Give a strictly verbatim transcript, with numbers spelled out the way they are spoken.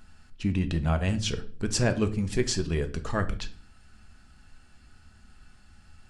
Judy did not answer, but sat looking fixedly at the carpet.